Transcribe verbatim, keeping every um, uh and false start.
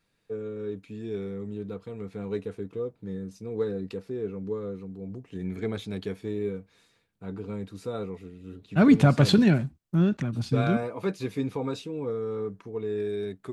Euh, et puis euh, au milieu de l'après, je me fais un vrai café clope. Mais sinon, ouais, le café, j'en bois, j'en bois en boucle. J'ai une vraie machine à café euh, à grains et tout ça. Genre, je, je kiffe Ah oui, t'es vraiment un ça. passionné, ouais. Ouais, t'es un passionné d'eux. Bah, en fait, j'ai fait une formation euh, pour les